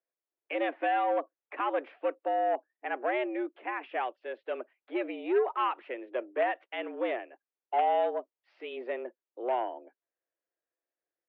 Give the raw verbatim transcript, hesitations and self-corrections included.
N F L, college football, and a brand new cash-out system give you options to bet and win all season long.